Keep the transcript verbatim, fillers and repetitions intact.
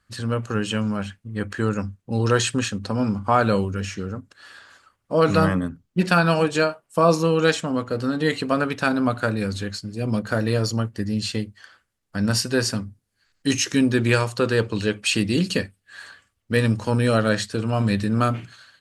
Bitirme projem var. Yapıyorum. Uğraşmışım, tamam mı? Hala uğraşıyorum. Oradan Aynen. bir tane hoca fazla uğraşmamak adına diyor ki bana bir tane makale yazacaksınız. Ya makale yazmak dediğin şey, hani nasıl desem, üç günde bir haftada yapılacak bir şey değil ki. Benim konuyu araştırmam, edinmem.